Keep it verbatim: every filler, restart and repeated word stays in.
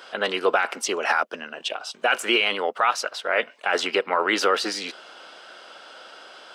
and then you go back and see what happened and adjust. That's the annual process, right? As you get more resources, you